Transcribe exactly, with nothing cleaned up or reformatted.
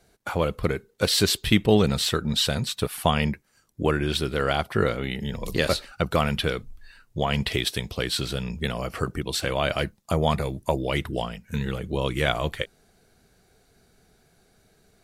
how would I put it, assist people in a certain sense to find what it is that they're after. I mean, you know, yes. I've gone into wine tasting places and, you know, I've heard people say, well, I, I, I want a, a white wine. And you're like, well, yeah, okay.